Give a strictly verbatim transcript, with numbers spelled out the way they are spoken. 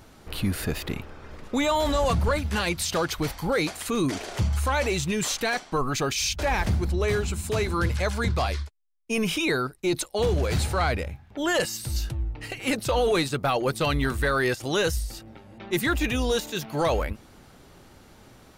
Q fifty. We all know a great night starts with great food. Friday's new Stack Burgers are stacked with layers of flavor in every bite. In here, it's always Friday. Lists. It's always about what's on your various lists. If your to-do list is growing,